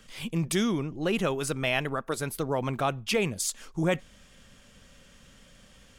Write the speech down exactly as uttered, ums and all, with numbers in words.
In Dune, Leto is a man who represents the Roman god Janus, who had